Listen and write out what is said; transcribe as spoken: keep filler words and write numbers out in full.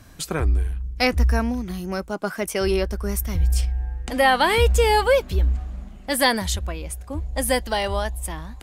Странная. Это коммуна, и мой папа хотел ее такой оставить. Давайте выпьем. За нашу поездку, за твоего отца,